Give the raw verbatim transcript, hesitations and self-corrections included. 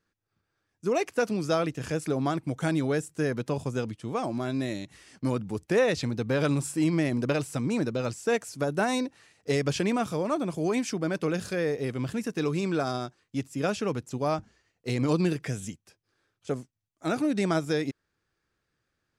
זה אולי קצת מוזר להתייחס לאומן כמו קניה ווסט בתור חוזר בתשובה, אומן מאוד בוטה, שמדבר על נושאים, מדבר על סמים, מדבר על סקס, ועדיין בשנים האחרונות אנחנו רואים שהוא באמת הולך ומכניס את אלוהים ליצירה שלו בצורה מאוד מרכזית. עכשיו, אנחנו יודעים מה זה